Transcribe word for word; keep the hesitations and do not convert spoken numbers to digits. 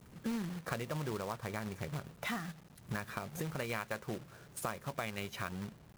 คราวนี้ต้องมาดูแล้วว่าทายาทมีใครบ้างนะครับซึ่งภรรยาจะถูกใส่เข้าไปในชั้น